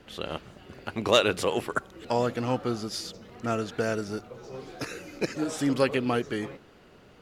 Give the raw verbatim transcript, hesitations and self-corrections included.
So I'm glad it's over. All I can hope is it's not as bad as it, it seems like it might be.